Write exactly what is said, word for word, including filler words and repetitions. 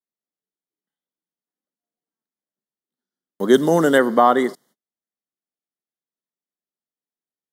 Well, good morning, everybody.